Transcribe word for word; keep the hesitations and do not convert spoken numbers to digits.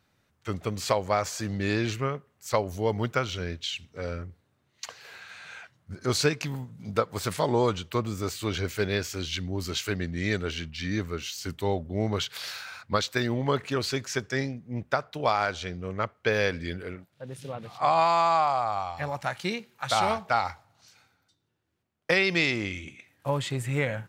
tentando salvar a si mesma, salvou a muita gente. É. Eu sei que você falou de todas as suas referências de musas femininas, de divas, citou algumas, mas tem uma que eu sei que você tem em tatuagem, na pele. Tá desse lado aqui. Ah! Ela tá aqui? Achou? Tá, tá. Amy! Oh, she's here.